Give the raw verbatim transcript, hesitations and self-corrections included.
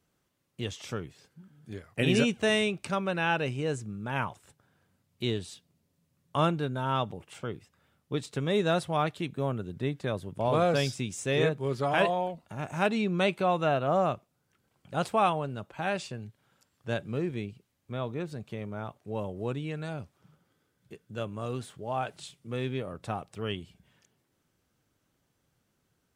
is truth. Yeah. And anything a- coming out of his mouth is undeniable truth. Which to me, that's why I keep going to the details with all Plus, the things he said. It was all. How, how do you make all that up? That's why when The Passion, that movie, Mel Gibson came out, well, what do you know? The most watched movie or top three.